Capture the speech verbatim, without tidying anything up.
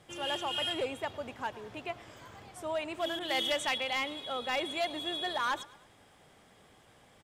वाला शॉप है, तो यहीं से आपको दिखाती हूँ, ठीक है। So any further let's get started and guys ये दिस इज़ द लास्ट